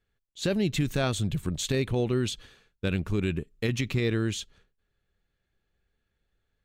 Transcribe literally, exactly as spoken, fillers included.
seventy-two thousand different stakeholders that included educators,